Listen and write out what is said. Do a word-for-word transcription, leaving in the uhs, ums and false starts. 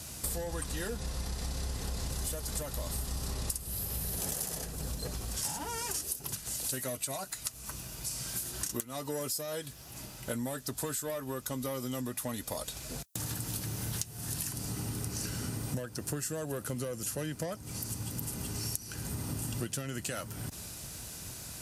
Forward gear. Shut the truck off. Take out chalk. We'll now go outside and mark the push rod where it comes out of the number twenty pot. Mark the push rod where it comes out of the twenty pot. Return to the cab.